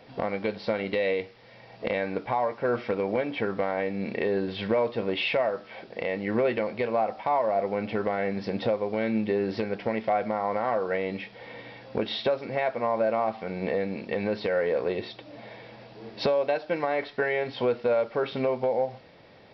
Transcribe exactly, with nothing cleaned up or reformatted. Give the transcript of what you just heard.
on a good sunny day. And the power curve for the wind turbine is relatively sharp, and you really don't get a lot of power out of wind turbines until the wind is in the twenty-five mile an hour range, which doesn't happen all that often in, in this area at least. So that's been my experience with uh, Personable